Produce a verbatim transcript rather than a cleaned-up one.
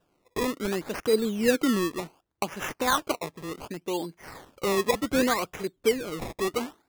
ind med nogle forskellige virkemidler og forstærker oplevelsen af bogen. Øh, jeg begynder at klippe bøger i stykker,